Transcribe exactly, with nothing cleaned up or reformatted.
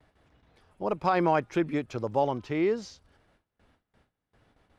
I want to pay my tribute to the volunteers